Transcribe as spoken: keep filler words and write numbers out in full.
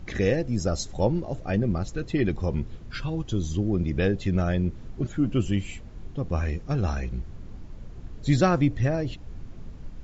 Krähe, saß fromm auf einem Mast der Telekom, schaute so in die Welt hinein und fühlte sich dabei allein. Sie sah, wie Pärchen